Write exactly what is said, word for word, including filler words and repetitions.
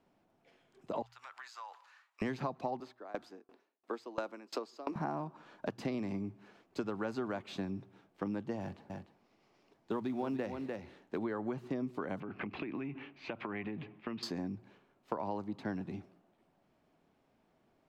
The ultimate result. And here's how Paul describes it. Verse eleven, and so somehow attaining to the resurrection from the dead. There will be one day, one day that we are with him forever, completely separated from sin for all of eternity.